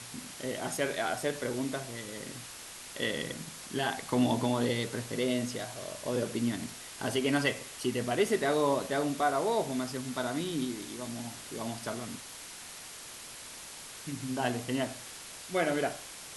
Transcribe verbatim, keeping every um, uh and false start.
eh, hacer, hacer preguntas de, eh, la, como, como de preferencias o, o de opiniones. Así que no sé, si te parece te hago, te hago un par a vos o me haces un par a mí y, y, vamos, y vamos charlando. Dale, genial. Bueno, mira.